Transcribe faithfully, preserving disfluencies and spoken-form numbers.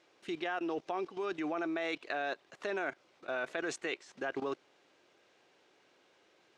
If you got no punk wood, you want to make uh, thinner uh, feather sticks that will